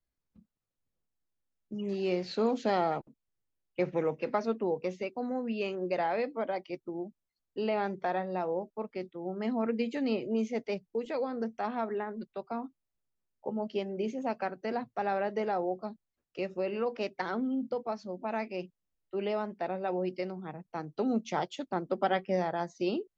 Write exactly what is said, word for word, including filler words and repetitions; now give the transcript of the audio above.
Y eso, o sea, que fue lo que pasó, tuvo que ser como bien grave para que tú levantaras la voz, porque tú, mejor dicho, ni, ni se te escucha cuando estás hablando, toca como quien dice sacarte las palabras de la boca, que fue lo que tanto pasó para que tú levantaras la voz y te enojaras tanto, muchacho, tanto para quedar así.